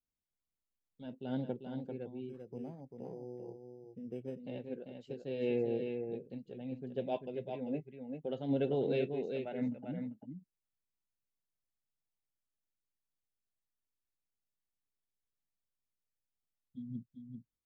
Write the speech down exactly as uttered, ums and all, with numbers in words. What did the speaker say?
मैं प्लान करता हूँ फिर अभी इसको ना, तो देख लेते हैं फिर अच्छे से। एक दिन चलेंगे फिर जब आप कभी फ्री होंगे। थोड़ा सा मेरे को एक इसके बारे में बताना। हम्म, हम्म,